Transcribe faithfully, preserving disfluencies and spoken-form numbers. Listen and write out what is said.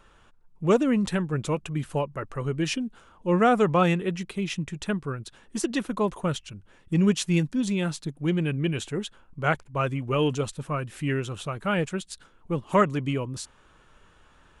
Whether intemperance ought to be fought by prohibition, or rather by an education to temperance, is a difficult question, in which the enthusiastic women and ministers, backed by the well-justified fears of psychiatrists, will hardly be on the side.